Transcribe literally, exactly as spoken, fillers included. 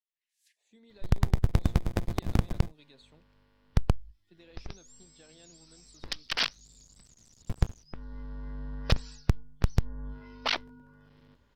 Fumilayo Ansongoudi a nommé la congrégation Federation of Nigerian Women's Society.